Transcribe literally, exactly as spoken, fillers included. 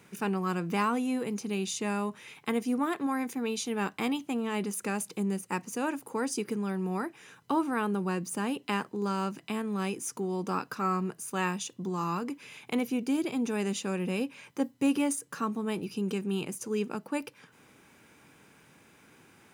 I found a lot of value in today's show, and if you want more information about anything I discussed in this episode, of course, you can learn more over on the website at loveandlightschool.com slash blog. And if you did enjoy the show today, the biggest compliment you can give me is to leave a quick